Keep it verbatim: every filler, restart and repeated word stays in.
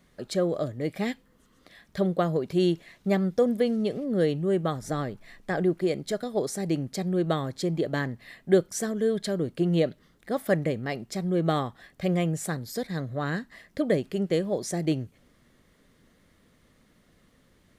trâu ở nơi khác. Thông qua hội thi nhằm tôn vinh những người nuôi bò giỏi, tạo điều kiện cho các hộ gia đình chăn nuôi bò trên địa bàn được giao lưu trao đổi kinh nghiệm, góp phần đẩy mạnh chăn nuôi bò thành ngành sản xuất hàng hóa, thúc đẩy kinh tế hộ gia đình,